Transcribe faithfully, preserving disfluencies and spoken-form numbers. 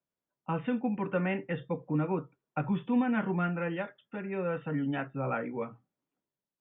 El seu comportament és poc conegut, acostumen a romandre llargs períodes allunyats de l'aigua.